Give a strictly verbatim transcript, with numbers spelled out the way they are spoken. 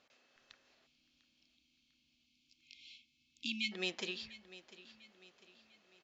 Имя Дмитрий.